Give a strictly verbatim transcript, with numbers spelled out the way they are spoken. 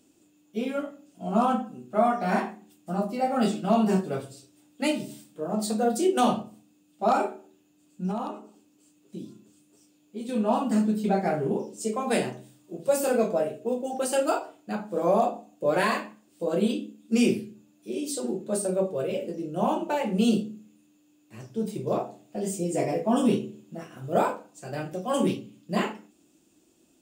इ अण प्रटा प्रणतिरा कोन अछि नम धातु आछि नै कि प्रणत शब्द अछि नम पर नम ती इ जो नम धातु थिबा कारणु से कोन कहला उपसर्ग परे को को उपसर्ग ना प्र परा परि निर ए सब उपसर्ग परे यदि नम बा नि धातु थिबो ताले से जगह रे कोन हुई ना हमरो साधारणत कोन हुई ना